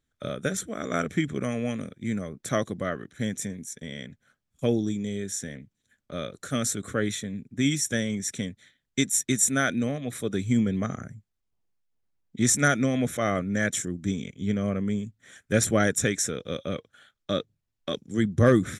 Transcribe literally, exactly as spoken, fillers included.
Uh, that's why a lot of people don't want to, you know, talk about repentance and holiness and uh, consecration. These things can, it's it's not normal for the human mind. It's not normal for our natural being. You know what I mean? That's why it takes a a a, a, a rebirth